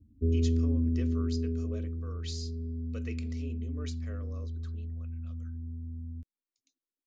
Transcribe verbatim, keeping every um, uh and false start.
Each poem differs in poetic verse, but they contain numerous parallels between one another.